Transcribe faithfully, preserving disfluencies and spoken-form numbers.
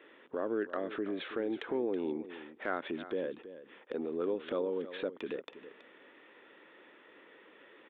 Robert offered his friend Toline half his bed, and the little fellow accepted it.